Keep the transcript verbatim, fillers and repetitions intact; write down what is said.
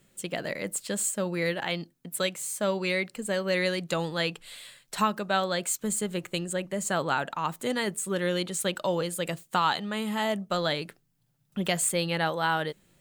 together. It's just so weird. I it's like so weird because I literally don't like talk about like specific things like this out loud often. It's literally just like always like a thought in my head, but like I guess saying it out loud,